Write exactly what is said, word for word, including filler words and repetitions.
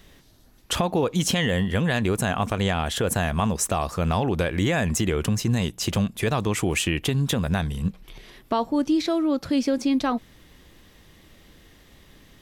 超过一千人仍然留在澳大利亚设在马努斯岛和瑙鲁的离岸激流中心内，其中绝大多数是真正的难民。保护低收入退休金账户